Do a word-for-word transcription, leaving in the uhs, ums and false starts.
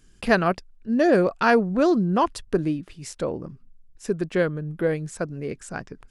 cannot, no, I will not believe he stole them," said the German, growing suddenly excited.